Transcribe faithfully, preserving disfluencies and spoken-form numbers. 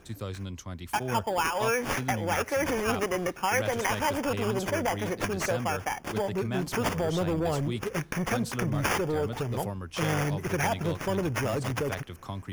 two thousand twenty-four. A couple hours at Rikers and even in the cars. I mean, I hesitate to even say that because it seems so far-fetched. Well, first of all, number one, contempt can be civil or criminal, and if it happens in front of a judge, it does